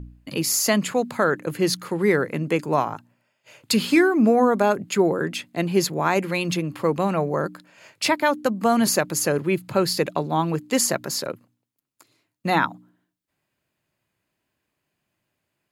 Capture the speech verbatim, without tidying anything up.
a central part of his career in big law. To hear more about George and his wide-ranging pro bono work, check out the bonus episode we've posted along with this episode. Now,